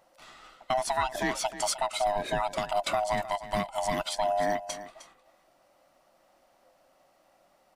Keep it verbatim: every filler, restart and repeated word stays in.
It was a very classic description of a heretic, and it turns out that that is actually not.